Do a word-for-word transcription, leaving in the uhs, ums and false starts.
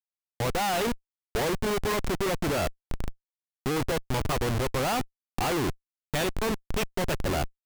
সদায় বলটোৰ ওপৰত চকু ৰাখিবা। কোৰ্টত মথা বন্ধ কৰা আৰু খেলখন ঠিকমতে খেলা।